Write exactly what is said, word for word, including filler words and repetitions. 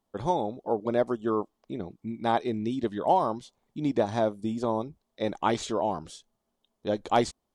at home or whenever you're, you know, not in need of your arms, you need to have these on and ice your arms. Like ice